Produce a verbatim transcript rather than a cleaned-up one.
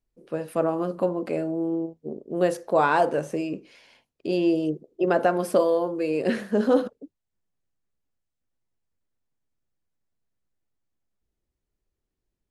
Pues formamos como que un, un squad así y, y matamos zombies.